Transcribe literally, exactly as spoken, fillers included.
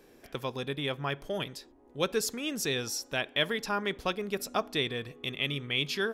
the validity of my point. What this means is that every time a plugin gets updated in any major